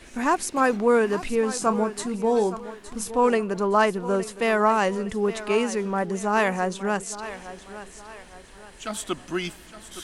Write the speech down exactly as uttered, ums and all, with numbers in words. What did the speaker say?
Perhaps my word appears somewhat too bold, postponing the delight of those fair eyes into which gazing my desire has rest. Just a brief